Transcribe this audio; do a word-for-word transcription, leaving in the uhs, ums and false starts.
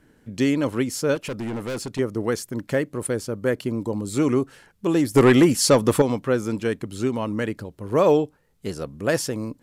Dean of Research at the University of the Western Cape, Professor Bheki Mngomezulu, believes the release of the former President Jacob Zuma on medical parole is a blessing